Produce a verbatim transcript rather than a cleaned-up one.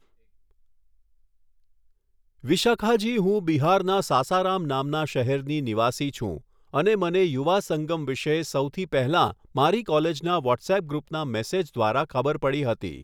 વિશાખાજી, હું બિહારના સાસારામ નામના શહેરની નિવાસી છું અને મને યુવા સંગમ વિશે સૌથી પહેલાં મારી કોલેજના વૉટ્સઍપ ગ્રૂપના મેસેજ દ્વારા ખબર પડી હતી.